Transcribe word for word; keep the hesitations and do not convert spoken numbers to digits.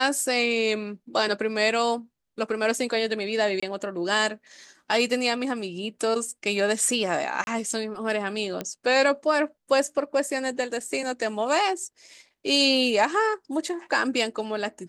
Hace, bueno, primero, los primeros cinco años de mi vida viví en otro lugar. Ahí tenía a mis amiguitos que yo decía, ay, son mis mejores amigos. Pero por, pues por cuestiones del destino te moves y, ajá, muchos cambian como la actitud